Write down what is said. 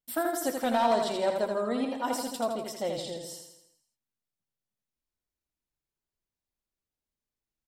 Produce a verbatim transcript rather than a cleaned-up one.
Confirms the chronology of the marine isotopic stages.